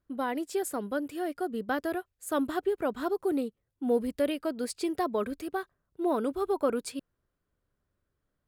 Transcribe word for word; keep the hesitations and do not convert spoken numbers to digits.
ବାଣିଜ୍ୟ ସମ୍ବନ୍ଧୀୟ ଏକ ବିବାଦର ସମ୍ଭାବ୍ୟ ପ୍ରଭାବକୁ ନେଇ ମୋ ଭିତରେ ଏକ ଦୁଶ୍ଚିନ୍ତା ବଢ଼ୁଥିବା ମୁଁ ଅନୁଭବ କରୁଛି।